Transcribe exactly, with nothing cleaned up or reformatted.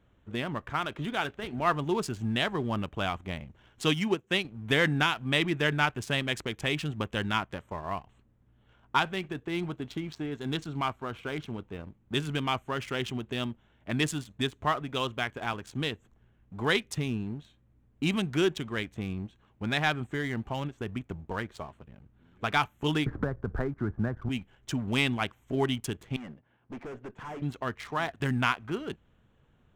them are kind of, because you got to think Marvin Lewis has never won the playoff game. So you would think they're not, maybe they're not the same expectations, but they're not that far off. I think the thing with the Chiefs is, and this is my frustration with them, this has been my frustration with them, and this is this partly goes back to Alex Smith. Great teams, even good to great teams, when they have inferior opponents, they beat the brakes off of them. Like, I fully expect the Patriots next week to win like forty to ten because the Titans are trash. They're not good.